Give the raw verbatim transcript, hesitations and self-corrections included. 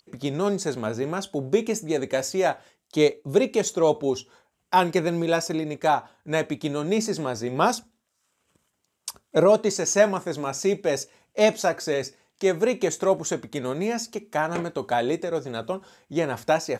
επικοινώνησες μαζί μας, που μπήκες στη διαδικασία και βρήκες τρόπους, αν και δεν μιλάς ελληνικά, να επικοινωνήσεις μαζί μας. Ρώτησες, έμαθες, μας είπες, έψαξες και βρήκες τρόπους επικοινωνίας και κάναμε το καλύτερο δυνατόν για να φτάσει